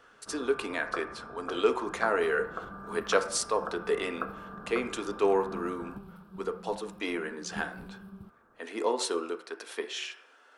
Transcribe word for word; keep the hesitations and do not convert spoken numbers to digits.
Still looking at it, when the local carrier, who had just stopped at the inn, came to the door of the room with a pot of beer in his hand. And he also looked at the fish.